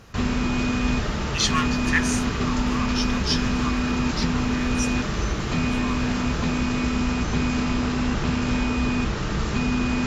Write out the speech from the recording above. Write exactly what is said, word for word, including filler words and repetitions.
Ich wollte testen, ob Stadtschilder ich habe jetzt